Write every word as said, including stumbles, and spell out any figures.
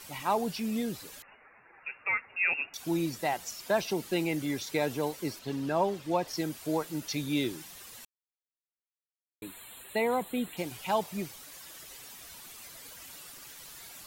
How would you use it? Squeeze that special thing into your schedule is to know what's important to you. Therapy can help you